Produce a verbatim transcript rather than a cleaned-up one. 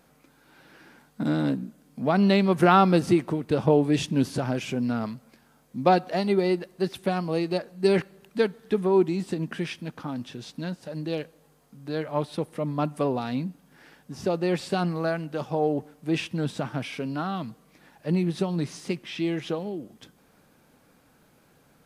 Uh, one name of Ram is equal to the whole Vishnu Sahasranam. But anyway, this family, they're, they're devotees in Krishna consciousness, and they're, they're also from Madhva line. So their son learned the whole Vishnu Sahasranam, and he was only six years old.